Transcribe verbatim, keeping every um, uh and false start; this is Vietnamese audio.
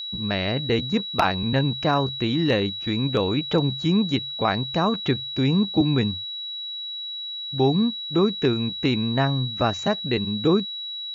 mẽ để giúp bạn nâng cao tỷ lệ chuyển đổi trong chiến dịch quảng cáo trực tuyến của mình. bốn. Đối tượng tiềm năng và xác định đối